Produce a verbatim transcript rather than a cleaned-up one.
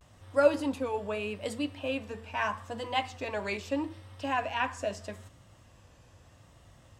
rose into a wave as we paved the path for the next generation to have access to